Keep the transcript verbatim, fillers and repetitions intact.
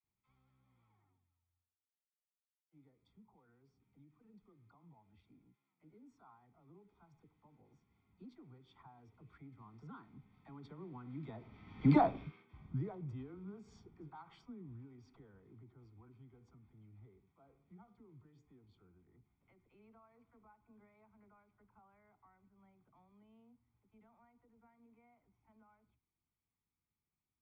You get two quarters and you put it into a gumball machine. And inside are little plastic bubbles, each of which has a pre-drawn design. And whichever one you get, you get. The idea of this is actually really scary because what if you get something you hate? But you have to embrace the absurdity. It's eighty dollars for black and gray, one hundred dollars for color, arms and legs only. If you don't like the design you get, it's ten dollars.